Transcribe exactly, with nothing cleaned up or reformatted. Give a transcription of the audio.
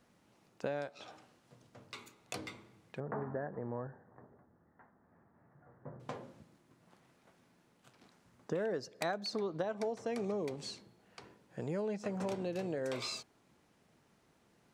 That. Don't need that anymore. There is absolute, that whole thing moves. And the only thing holding it in there is